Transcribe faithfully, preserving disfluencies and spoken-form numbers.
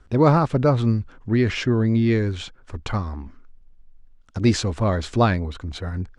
There were half a dozen reassuring years for Tom, at least so far as flying was concerned.